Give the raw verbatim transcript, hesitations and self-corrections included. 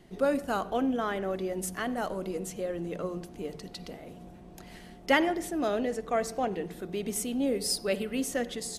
both our online audience and our audience here in the Old Theatre today. Daniel de Simone is a correspondent for B B C News, where he researches